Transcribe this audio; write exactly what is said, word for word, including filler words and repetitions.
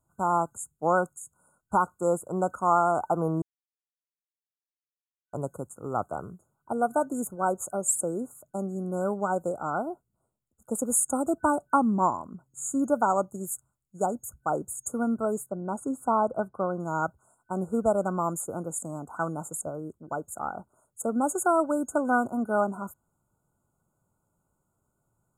track, sports, practice, in the car. I mean, and the kids love them. I love that these wipes are safe, and you know why they are? Because it was started by a mom. She developed these Yipes wipes to embrace the messy side of growing up, and who better than moms to understand how necessary wipes are. So messes are a way to learn and grow and have